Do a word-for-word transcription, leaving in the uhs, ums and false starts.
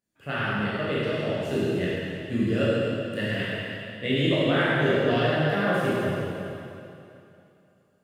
พราหมณ์เนี่ยก็เป็นเจ้าของสื่อเนี่ยอยู่เยอะนะฮะในนี้บอกว่าเกือบร้อยละเก้าสิบ